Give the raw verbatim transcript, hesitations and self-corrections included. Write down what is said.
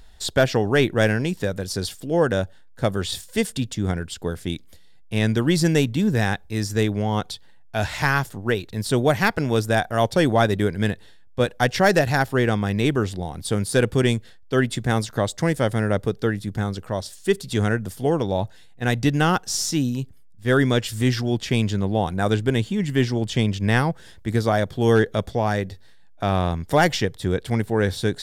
special rate right underneath that that says Florida covers fifty-two hundred square feet. And the reason they do that is they want a half rate. And so what happened was that, or I'll tell you why they do it in a minute, but I tried that half rate on my neighbor's lawn. So instead of putting thirty-two pounds across twenty-five hundred, I put thirty-two pounds across fifty-two hundred, the Florida law, and I did not see very much visual change in the lawn. Now, there's been a huge visual change now because I apply, applied um, flagship to it, twenty-four oh six